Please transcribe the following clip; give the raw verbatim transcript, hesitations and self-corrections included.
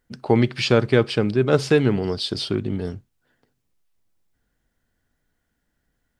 komik bir şarkı yapacağım diye. Ben sevmiyorum onu, açıkçası söyleyeyim yani.